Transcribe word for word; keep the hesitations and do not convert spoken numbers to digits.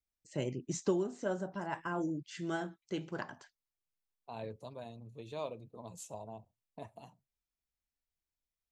série. Estou ansiosa para a última temporada. Ah, eu também. Não vejo a hora de começar, né?